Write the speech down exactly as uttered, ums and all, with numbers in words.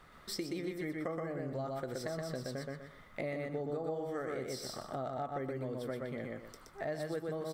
The E V three programming block for the sound sensor, and we'll go over its uh, operating modes right here. As with most